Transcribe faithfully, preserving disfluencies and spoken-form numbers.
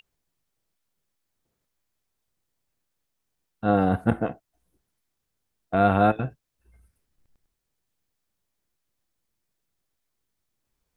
Ah, aham.